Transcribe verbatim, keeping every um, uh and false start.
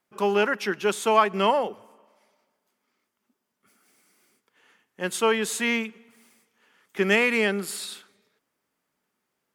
literature just so I'd know. And so you see, Canadians